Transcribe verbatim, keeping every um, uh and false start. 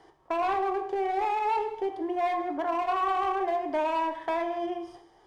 Patikėkit, mieli broliai, dešrais,